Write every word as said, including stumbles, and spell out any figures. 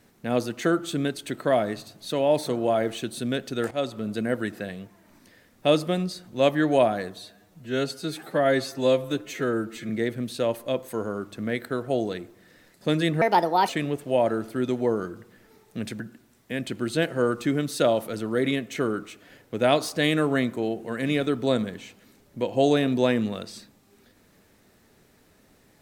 Now as the church submits to Christ, so also wives should submit to their husbands in everything. Husbands, love your wives, just as Christ loved the church and gave himself up for her to make her holy, cleansing her by the washing with water through the word, and to, and to present her to himself as a radiant church, without stain or wrinkle or any other blemish, but holy and blameless.